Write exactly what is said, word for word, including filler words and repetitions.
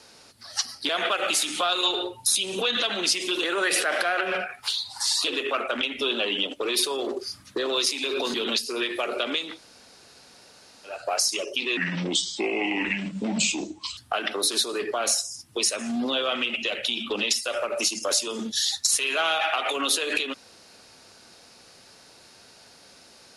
que han participado cincuenta municipios. Quiero destacar que el departamento de Nariño, por eso debo decirle con nuestro departamento, la paz, y aquí damos todo el impulso al proceso de paz, pues nuevamente aquí con esta participación se da a conocer que